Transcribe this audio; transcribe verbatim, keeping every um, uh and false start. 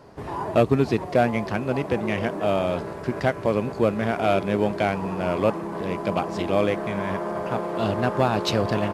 คุณดุสิตการแข่งขันตอนนี้เป็นไงฮะคึกคักพอสมควรไหมฮะในวงการรถกระบะสี่ล้อเล็กนี่นะฮะครับนับว่าเชลไทยแลนด์